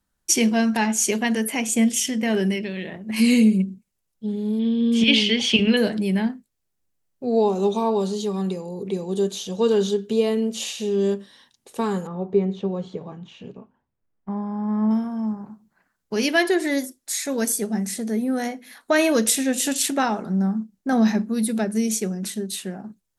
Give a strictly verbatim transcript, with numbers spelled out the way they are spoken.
喜欢把喜欢的菜先吃掉的那种人，及时嗯，行乐。你呢？我的话，我是喜欢留留着吃，或者是边吃饭，然后边吃我喜欢吃的。哦，我一般就是吃我喜欢吃的，因为万一我吃着吃吃饱了呢，那我还不如就把自己喜欢吃的吃了。